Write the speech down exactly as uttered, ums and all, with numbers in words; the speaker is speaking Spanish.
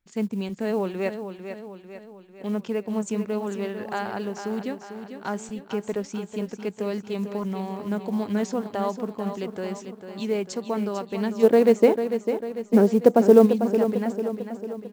sentimiento de volver. Uno quiere como siempre volver a, a lo suyo, así que, pero sí siento que todo el tiempo no, no como, no he soltado por completo eso. Y de hecho, cuando apenas yo regresé, no sé si te pasó lo mismo, que apenas